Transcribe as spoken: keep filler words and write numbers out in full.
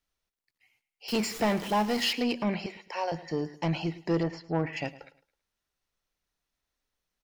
He spent lavishly on his palaces and his Buddhist worship.